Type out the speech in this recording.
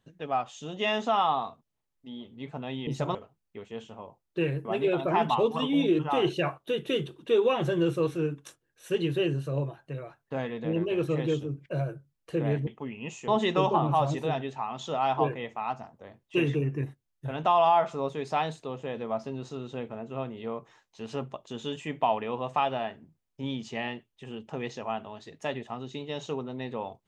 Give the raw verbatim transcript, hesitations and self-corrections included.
对吧？时间上你你可能也你什么？了，有些时候，对，对吧？你可那个能太忙，反正求知或者工欲最作上，小、最最最旺盛的时候是十几岁的时候嘛，对吧？对对对因为那个对对，时候就是确实，呃，特别是对你不允许，东西都主动很好奇，都想的尝试。去尝试，爱好可对以发展，对，确实。对对对对可能到了二十多岁、三十多岁，对吧？甚至四十岁，可能之后你就只是保，只是去保留和发展你以前就是特别喜欢的东西，再去尝试新鲜事物的那种